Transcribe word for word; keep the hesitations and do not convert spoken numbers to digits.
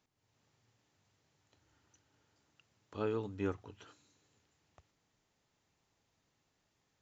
павел беркут